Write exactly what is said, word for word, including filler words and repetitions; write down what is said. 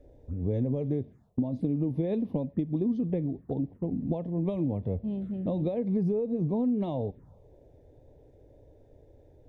Whenever the monsoon used to fail, from people used to take water from groundwater. Mm-hmm. Now that reserve is gone now.